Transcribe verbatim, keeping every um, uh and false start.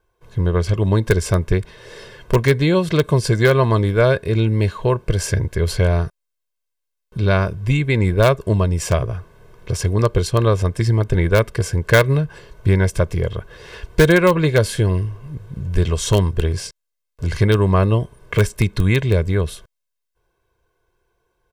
que me parece algo muy interesante, porque Dios le concedió a la humanidad el mejor presente, o sea, la divinidad humanizada. La segunda persona de la Santísima Trinidad que se encarna viene a esta tierra. Pero era obligación de los hombres, del género humano, restituirle a Dios.